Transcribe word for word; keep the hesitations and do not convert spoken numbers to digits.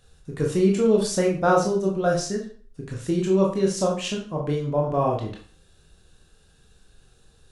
The Cathedral of Saint Basil the Blessed, the Cathedral of the Assumption are being bombarded.